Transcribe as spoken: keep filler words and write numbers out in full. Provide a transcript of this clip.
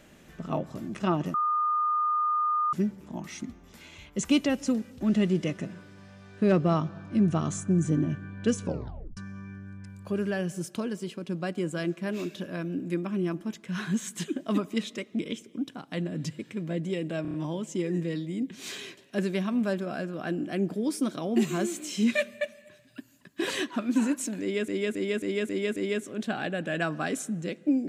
brauchen, gerade in Branchen. Es geht dazu unter die Decke. Hörbar im wahrsten Sinne des Wortes. Cordula, das ist toll, dass ich heute bei dir sein kann und ähm, wir machen ja einen Podcast, aber wir stecken echt unter einer Decke bei dir in deinem Haus hier in Berlin. Also wir haben, weil du also einen, einen großen Raum hast hier, sitzen wir jetzt, jetzt, jetzt, jetzt, jetzt, jetzt unter einer deiner weißen Decken.